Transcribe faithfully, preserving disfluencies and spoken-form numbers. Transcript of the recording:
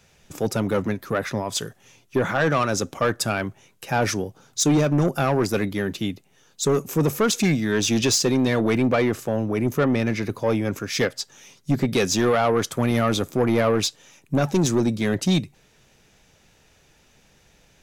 full-time government correctional officer. You're hired on as a part-time casual, so you have no hours that are guaranteed. So for the first few years, you're just sitting there waiting by your phone, waiting for a manager to call you in for shifts. You could get zero hours, twenty hours, or forty hours. Nothing's really guaranteed.